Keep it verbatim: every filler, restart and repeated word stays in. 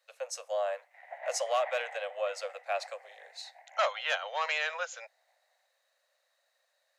defensive line. That's a lot better than it was over the past couple years. Oh, yeah. Well, I mean, and listen,